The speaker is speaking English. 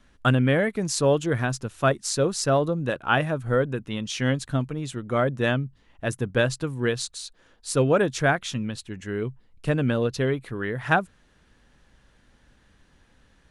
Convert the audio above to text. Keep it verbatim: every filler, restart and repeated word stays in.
An American soldier has to fight so seldom that I have heard that the insurance companies regard them as the best of risks. So what attraction, Mister Drew, can a military career have?